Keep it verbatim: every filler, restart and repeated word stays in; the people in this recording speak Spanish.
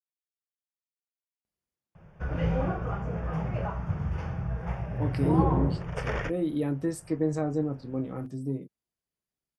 Ok, uy, siempre. ¿Y antes qué pensabas del matrimonio? Antes de...